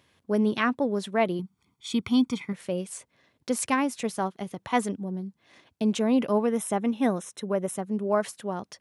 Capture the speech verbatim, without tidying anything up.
When the apple was ready, she painted her face, disguised herself as a peasant woman, and journeyed over the seven hills to where the seven dwarfs dwelt.